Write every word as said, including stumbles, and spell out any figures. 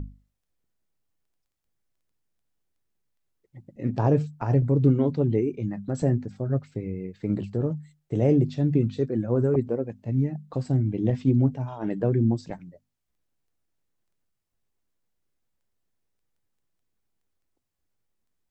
انت عارف عارف برضو النقطة اللي ايه، انك مثلا تتفرج في في انجلترا، تلاقي التشامبيون شيب اللي هو دوري الدرجة التانية، قسما بالله فيه متعة عن الدوري المصري عندنا.